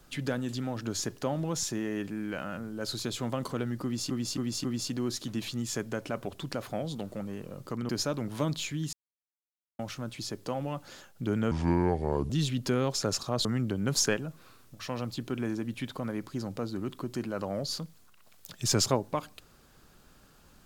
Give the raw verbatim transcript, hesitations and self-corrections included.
Du dernier dimanche de septembre, c'est l'association Vaincre la mucoviscidose qui définit cette date-là pour toute la France. Donc on est comme de ça, donc vingt-huit septembre, de neuf heures à dix-huit heures, ça sera sur la commune de Neufcelles. On change un petit peu de les habitudes qu'on avait prises, on passe de l'autre côté de la Drance. Et ça sera au parc